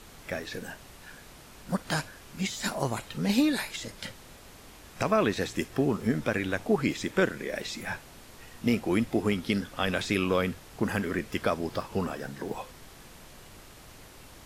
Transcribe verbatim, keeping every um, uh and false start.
käisenä. Mutta missä ovat mehiläiset? Tavallisesti puun ympärillä kuhisi pörriäisiä, niin kuin puhuinkin aina silloin, kun hän yritti kavuta hunajan luo.